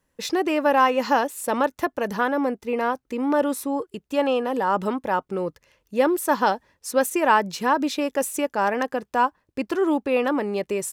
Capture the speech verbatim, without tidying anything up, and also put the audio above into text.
कृष्णदेवरायः समर्थप्रधानमन्त्रिणा तिम्मरुसु इत्यनेन लाभं प्राप्नोत्, यं सः स्वस्य राज्याभिषेकस्य कारणकर्ता पितृरूपेण मन्यते स्म।